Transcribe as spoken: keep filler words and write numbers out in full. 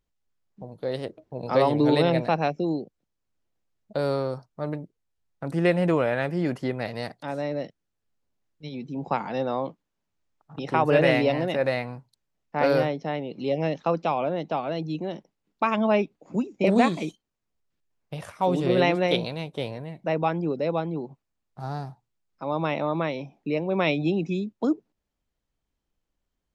ผมเคยเห็นผมเคยเห็นเอาลองดูเขาเล่นกันอ่ะเพื่อนค่าท้าสู้เออมันเป็นมันพี่เล่นให้ดูหน่อยนะพี่อยู่ทีมไหนเนี่ยอ่าได้ได้นี่อยู่ทีมขวาเนี่ยน้องนี่ทีมเข้าไปแล้วเนี่ยเสื้อแดงเลี้ยงแล้วเนี่ย นะเสื้อแดงใช่เออใช่ใช่เนี่ยเลี้ยงให้เข้าจ่อแล้วเนี่ยจ่อแล้วเนี่ยยิงแล้วเนี่ยป้างเข้าไปหุยเซฟอุ้ยได้ไม่เข้าหูยเฉยไม่เป็นไรไม่เป็นไรเก่งนะเนี่ยเก่งนะเนี่ยได้บอลอยู่ได้บอลอยู่อ่าเอามาใหม่เอามาใหม่เลี้ยงไปใหม่ยิงอีกทีปุ๊บ